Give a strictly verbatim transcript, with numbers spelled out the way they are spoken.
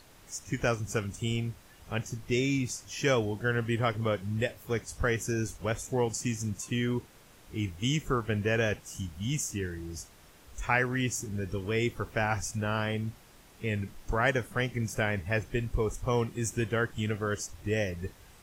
It's two thousand seventeen. On today's show, we're going to be talking about Netflix prices, Westworld Season two, a V for Vendetta T V series, Tyrese and the delay for Fast nine, and Bride of Frankenstein has been postponed. Is the Dark Universe dead?